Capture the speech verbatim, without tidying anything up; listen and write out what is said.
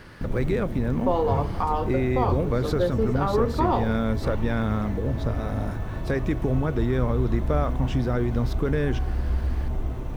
Après-guerre finalement. Et bon, bah, ça simplement, ça, c'est bien, ça a bien, bon, ça, ça a été pour moi d'ailleurs au départ quand je suis arrivé dans ce collège.